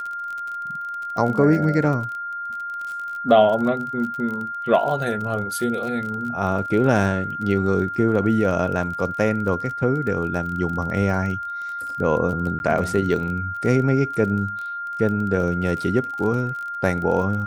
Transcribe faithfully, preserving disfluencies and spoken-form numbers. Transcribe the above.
Ông có biết mấy cái đó không? Đầu ông nó rõ thêm hơn xíu nữa thì Ờ, kiểu là nhiều người kêu là bây giờ làm content đồ các thứ đều làm dùng bằng a i, đồ mình tạo xây ừ. dựng cái mấy cái kênh kênh đều nhờ trợ giúp của toàn bộ